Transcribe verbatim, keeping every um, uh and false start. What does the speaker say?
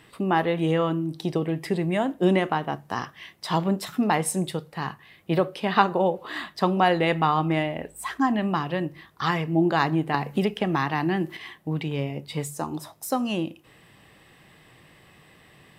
분말을 예언 기도를 들으면 은혜 받았다. 저분 참 말씀 좋다. 이렇게 하고 정말 내 마음에 상하는 말은 아, 뭔가 아니다. 이렇게 말하는 우리의 죄성, 속성이